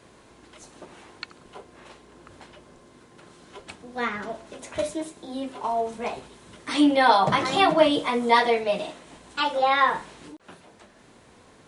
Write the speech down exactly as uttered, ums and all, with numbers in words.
Wow, it's Christmas Eve already. I know. I can't wait another minute. I know.